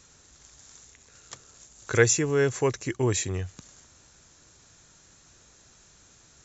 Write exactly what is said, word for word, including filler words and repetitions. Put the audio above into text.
красивые фотки осени